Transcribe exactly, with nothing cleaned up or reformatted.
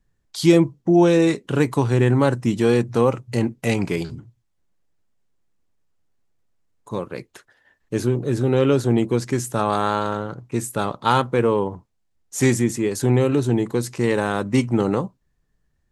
¿Quién puede recoger el martillo de Thor en Endgame? Correcto. Es, un- es uno de los únicos que estaba, que estaba, ah, pero sí, sí, sí, es uno de los únicos que era digno, ¿no?